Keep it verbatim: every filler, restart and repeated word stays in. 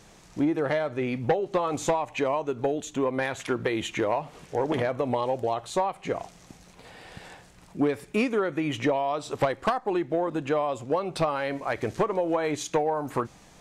We either have the bolt-on soft jaw that bolts to a master base jaw, or we have the monoblock soft jaw. With either of these jaws, if I properly bore the jaws one time, I can put them away, store them for